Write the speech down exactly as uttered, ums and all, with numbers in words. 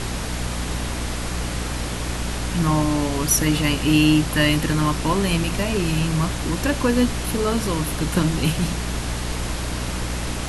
Nossa, já, eita, entra numa polêmica aí, hein? Uma outra coisa filosófica também.